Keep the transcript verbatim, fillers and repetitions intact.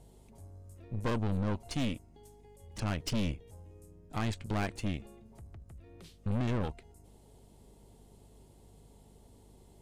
Bubble milk tea. Thai tea. Iced black tea. Milk.